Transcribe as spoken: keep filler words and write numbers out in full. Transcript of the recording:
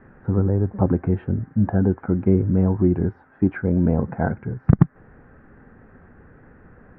The related publication intended for gay male readers featuring male characters.